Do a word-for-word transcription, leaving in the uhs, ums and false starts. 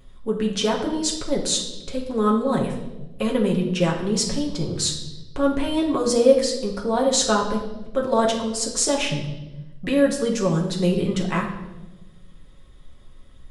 would be Japanese prints taking on life, animated Japanese paintings, Pompeian mosaics in kaleidoscopic but logical succession, Beardsley drawings made into act